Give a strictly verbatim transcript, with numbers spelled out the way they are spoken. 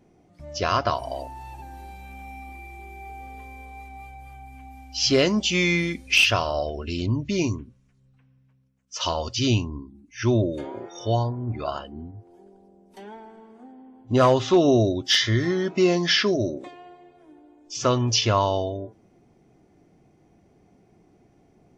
贾岛。闲居少林病，草径入荒原。鸟宿池边树，僧敲